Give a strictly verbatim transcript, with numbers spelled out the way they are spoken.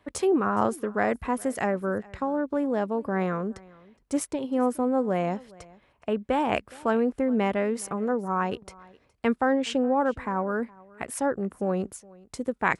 For two miles, the road passes over tolerably level ground, distant hills on the left, a beck flowing through meadows on the right, and furnishing water power, at certain points, to the factory.